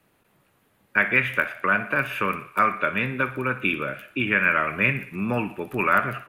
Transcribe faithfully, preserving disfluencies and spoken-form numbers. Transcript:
Aquestes plantes són altament decoratives i generalment molt populars